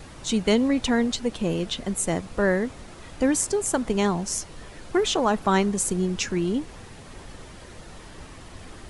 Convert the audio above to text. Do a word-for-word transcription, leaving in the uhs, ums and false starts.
She then returned to the cage and said, "Bird, there is still something else. Where shall I find the singing tree?"